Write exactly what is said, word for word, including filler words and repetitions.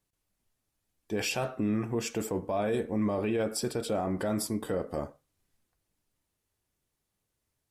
Der Schatten huschte vorbei und Maria zitterte am ganzen Körper.